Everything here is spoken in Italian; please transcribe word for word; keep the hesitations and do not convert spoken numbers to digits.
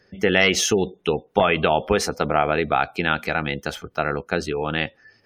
lei sotto, poi dopo è stata brava Rybakina chiaramente a sfruttare l'occasione